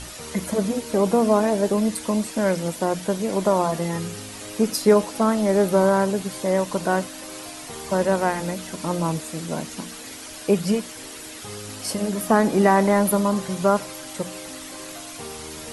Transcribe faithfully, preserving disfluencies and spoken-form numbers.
E tabii ki o da var. Evet, onu hiç konuşmuyoruz mesela. Tabii o da var yani. Hiç yoktan yere zararlı bir şeye o kadar para vermek çok anlamsız zaten. Eci, şimdi sen ilerleyen zamanda bu çok